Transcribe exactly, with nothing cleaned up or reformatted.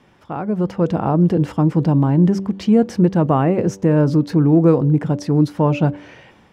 Die Frage wird heute Abend in Frankfurt am Main diskutiert. Mit dabei ist der Soziologe und Migrationsforscher